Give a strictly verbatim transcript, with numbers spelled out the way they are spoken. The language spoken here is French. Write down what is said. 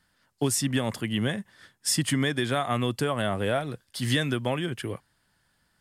aussi bien, entre guillemets, si tu mets déjà un auteur et un réal qui viennent de banlieue, tu vois.